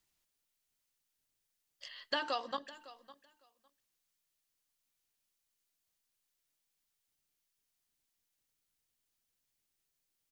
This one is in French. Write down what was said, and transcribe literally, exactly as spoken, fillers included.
D'accord, donc,